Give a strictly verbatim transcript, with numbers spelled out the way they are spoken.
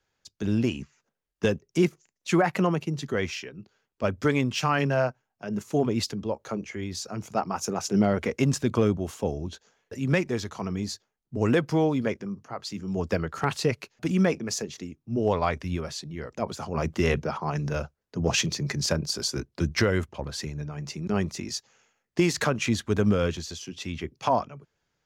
belief that if through economic integration, by bringing China and the former Eastern Bloc countries, and for that matter, Latin America, into the global fold, that you make those economies more liberal, you make them perhaps even more democratic, but you make them essentially more like the U S and Europe. That was the whole idea behind the, the Washington Consensus that, that drove policy in the nineteen nineties. These countries would emerge as a strategic partner.